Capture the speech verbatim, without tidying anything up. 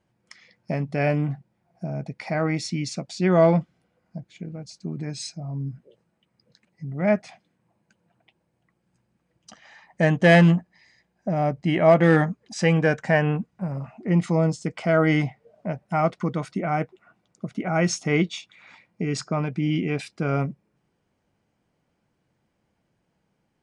and then uh, the carry C sub zero. Actually, let's do this um, in red. And then uh, the other thing that can uh, influence the carry uh, output of the I of the I stage is going to be if the